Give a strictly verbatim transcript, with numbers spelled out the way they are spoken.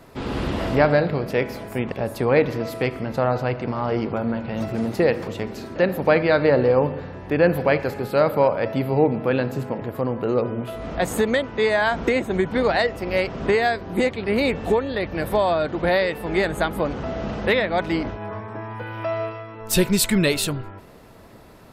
Jeg valgte H T X, fordi det er et teoretisk aspekt, men så er der også rigtig meget i, hvordan man kan implementere et projekt. Den fabrik, jeg er ved at lave, det er den fabrik, der skal sørge for, at de forhåbentlig på et eller andet tidspunkt kan få nogle bedre huse. Altså cement, det er det, som vi bygger alting af. Det er virkelig det helt grundlæggende for, at du kan have et fungerende samfund. Det kan jeg godt lide. Teknisk Gymnasium.